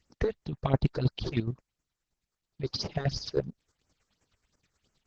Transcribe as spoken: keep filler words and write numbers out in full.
fit the particle Q, which has uh,